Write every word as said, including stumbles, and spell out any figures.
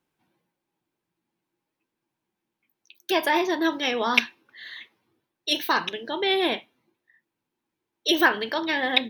แกจะให้ฉันทำไงวะ อีกฝั่งหนึ่งก็แม่ อีกฝั่งหนึ่งก็งาน